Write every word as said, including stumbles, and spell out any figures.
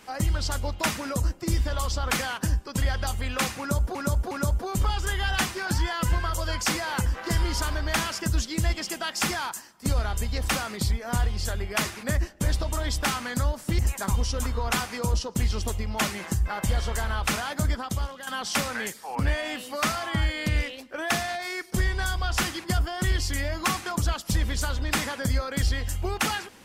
Είμαι σαν κοτόπουλο, τι ήθελα ως αργά. Το τριανταφυλόπουλο, πουλο, πουλο, πού πας ρε γαλακιόζια, πούμε από δεξιά. Και μίσαμε με άσχετους γυναίκες και ταξιά. Τι ώρα πήγε εφτάμιση, άργησα λιγάκι, ναι. Πες το προϊστάμενο, φι. Να ακούσω λίγο ράδιο όσο πίσω στο τιμόνι. Να πιάσω κανένα φράγκο και θα πάρω κανένα σόνι. Ναι, η φόρη, ρε η πείνα μας έχει πια θερήσει. Εγώ φταίω που σας ψήφισα, μην είχατε διορίσει. Πού πας